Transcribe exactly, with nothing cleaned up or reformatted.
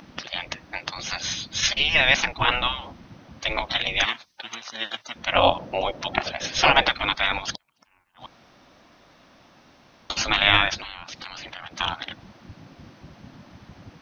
clientes. Entonces, sí, de vez en cuando tengo que lidiar con el cliente, pero muy pocas veces, solamente cuando tenemos funcionalidades nuevas que hemos implementado en el